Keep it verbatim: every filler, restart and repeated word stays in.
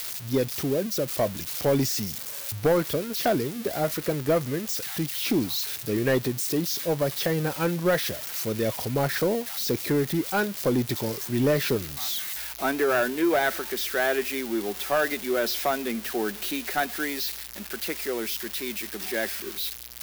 geared towards a public policy. Bolton challenged African governments to choose the United States over China and Russia for their commercial, security, and political relations. Under our new Africa strategy, we will target U S funding toward key countries and particular strategic objectives.